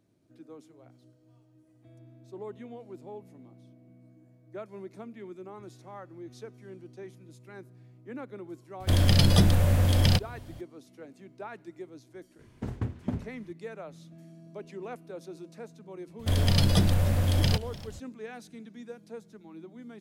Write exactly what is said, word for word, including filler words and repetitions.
to those who ask. So, Lord, you won't withhold from us. God, when we come to you with an honest heart and we accept your invitation to strength, you're not going to withdraw. You died to give us strength. You died to give us victory. You came to get us, but you left us as a testimony of who you are. So, Lord, we're simply asking to be that testimony, that we may